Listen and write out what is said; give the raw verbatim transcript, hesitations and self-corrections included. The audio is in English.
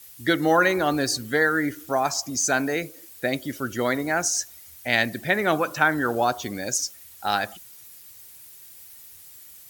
Good morning on this very frosty Sunday. Thank you for joining us. And depending on what time you're watching this, uh, if